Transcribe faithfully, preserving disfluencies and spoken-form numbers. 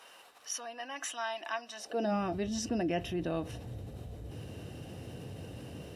So in the next line, I'm just gonna, we're just gonna get rid of